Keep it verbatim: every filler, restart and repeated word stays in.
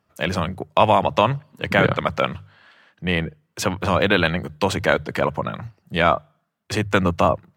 eli se on niin kuin avaamaton ja käyttämätön, Joo. niin se, se on edelleen niin kuin tosi käyttökelpoinen. Ja sitten tota,